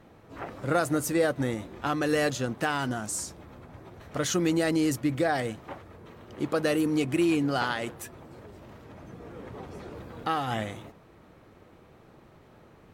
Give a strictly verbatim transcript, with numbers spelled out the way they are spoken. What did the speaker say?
Разноцветный I'm Legend Thanos. Прошу меня, не избегай. И подари мне Green Light. Ай.